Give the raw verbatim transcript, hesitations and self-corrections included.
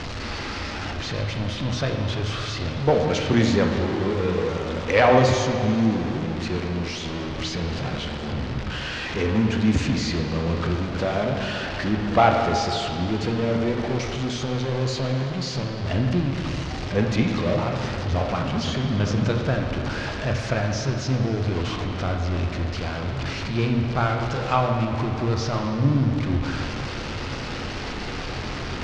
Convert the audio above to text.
Percebes? Não, não, sei, não sei o suficiente. Bom, mas por exemplo, ela subiu em termos de percentagem. É muito difícil não acreditar que parte dessa subida tenha a ver com as posições em relação à imigração. Antigo. Antigo, claro. Os alpanos. Sim. Mas, entretanto, a França desenvolveu-se, como está a dizer aqui o Tiago, e, em parte, há uma incorporação muito